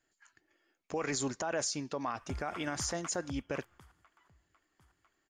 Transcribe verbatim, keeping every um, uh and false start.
Può risultare asintomatica in assenza di ipertensione.